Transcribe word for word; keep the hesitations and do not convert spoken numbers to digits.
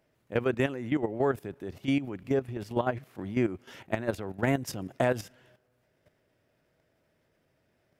Evidently, you were worth it, that he would give his life for you. And as a ransom, as